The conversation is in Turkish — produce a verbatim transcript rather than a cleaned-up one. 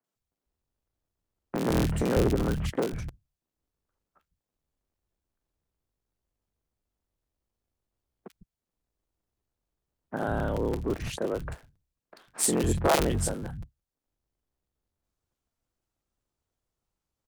Dünyayı görmüşler. Ha, olur işte bak. Sinüzit var mıydı sende?